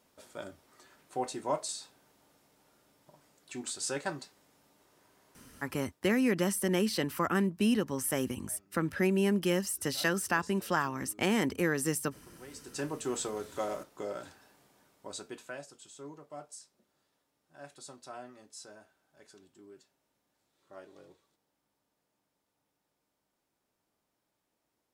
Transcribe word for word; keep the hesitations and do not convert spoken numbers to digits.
uh, forty watts, joules a second. Market, they're your destination for unbeatable savings, from premium gifts to show-stopping flowers and irresistible. Raised the temperature so it got, got, was a bit faster to solder, but after some time it's uh, actually do it quite well.